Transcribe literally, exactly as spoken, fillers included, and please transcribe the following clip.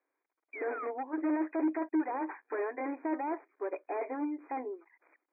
Los dibujos de las caricaturas fueron realizadas por Edwin Salinas.